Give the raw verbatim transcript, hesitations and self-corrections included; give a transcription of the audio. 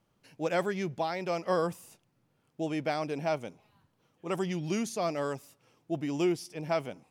Whatever you bind on earth will be bound in heaven. Whatever you loose on earth will be loosed in heaven.